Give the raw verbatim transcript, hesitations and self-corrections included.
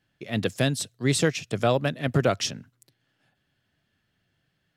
and defense research, development, and production.